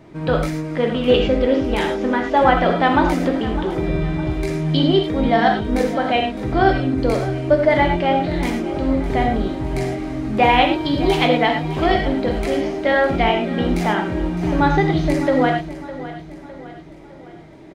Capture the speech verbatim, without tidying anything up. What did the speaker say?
Untuk ke bilik seterusnya semasa watak utama sentuh pintu. Ini pula merupakan kod untuk pergerakan hantu kami. Dan ini adalah kod untuk kristal dan bintang. Semasa tersentuh watak